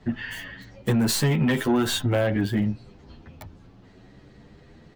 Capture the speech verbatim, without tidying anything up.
in the Saint Nicholas magazine.